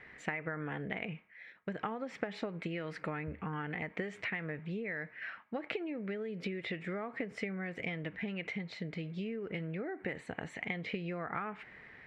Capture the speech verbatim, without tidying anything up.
Cyber Monday. With all the special deals going on at this time of year, what can you really do to draw consumers into paying attention to you and your business and to your offer?